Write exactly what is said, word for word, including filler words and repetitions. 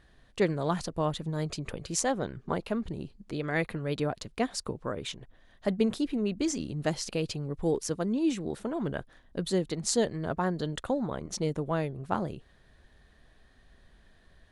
During the latter part of nineteen twenty-seven, my company, the American Radioactive Gas Corporation, had been keeping me busy investigating reports of unusual phenomena observed in certain abandoned coal mines near the Wyoming Valley.